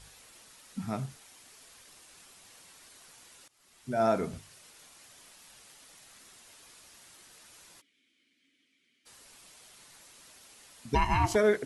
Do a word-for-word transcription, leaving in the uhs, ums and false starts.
Ajá, claro. De- ¿Sabe?